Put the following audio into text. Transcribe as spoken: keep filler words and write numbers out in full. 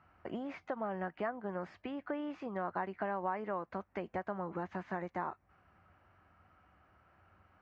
イーストマンらギャングのスピークイージーの上がりから賄賂を取っていたとも噂された。